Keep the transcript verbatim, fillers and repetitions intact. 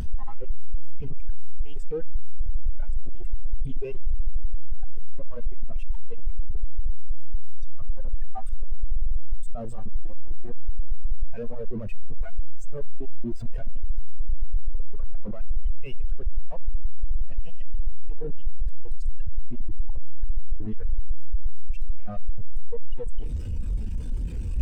I think Facebook has to be from eBay. I don't want to do much to think stuff on the video. I don't want to do much of that. So do some kind of but hey, you click up and you will need to be reader.